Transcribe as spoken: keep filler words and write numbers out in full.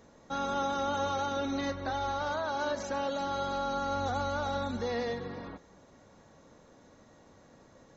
सलाम दे